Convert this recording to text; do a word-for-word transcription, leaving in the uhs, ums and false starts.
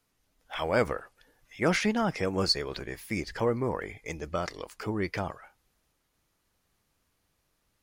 However, Yoshinaka was able to defeat Koremori in the Battle of Kurikara.